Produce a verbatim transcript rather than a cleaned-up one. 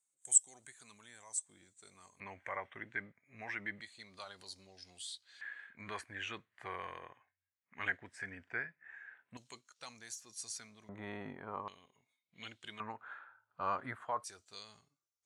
по-скоро биха намалили разходите на, на операторите. Може би биха им дали възможност да снижат а, леко цените, но пък там действат съвсем други. А, нали, примерно, а, инфлацията